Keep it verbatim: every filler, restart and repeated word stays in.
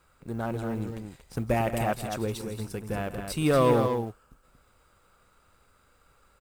the Niners are in some bad cap situations, things like that. But T O